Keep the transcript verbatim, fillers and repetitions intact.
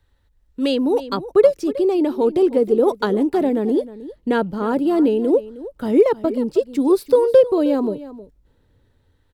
మేము అప్పుడే check in అయిన హోటల్ గదిలో అలంకరణని నా భార్య, నేను కళ్ళప్పగించి చూస్తూండిపోయాము.